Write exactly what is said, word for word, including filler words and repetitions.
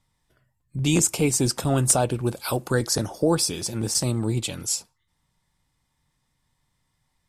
These cases coincided with outbreaks in horses in the same regions.